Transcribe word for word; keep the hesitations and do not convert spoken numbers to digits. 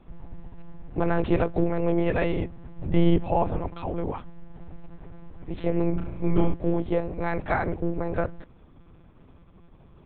มานั่งคิดแล้วกูแม่งไม่มีอะไรดีพอสำหรับเขาเลยวะไอ้เชี่ยมึงดูกูเชี่ยงานการกูแม่งก็